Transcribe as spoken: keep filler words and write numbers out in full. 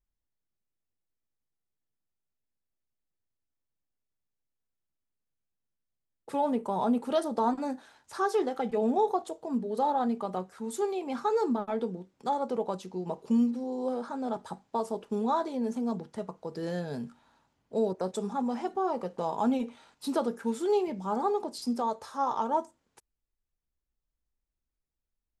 그러니까. 아니, 그래서 나는 사실 내가 영어가 조금 모자라니까 나 교수님이 하는 말도 못 알아들어가지고 막 공부하느라 바빠서 동아리는 생각 못 해봤거든. 어, 나 좀 한번 해봐야겠다. 아니, 진짜 나 교수님이 말하는 거 진짜 다 알아,